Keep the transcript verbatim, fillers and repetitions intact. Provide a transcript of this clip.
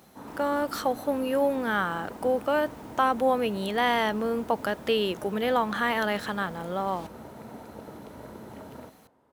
ก็เขาคงยุ่งอะกูก็ตาบวมอย่างนี้แหละมึงปกติกูไม่ได้ร้องไห้อะไรขนาดนั้นหรอก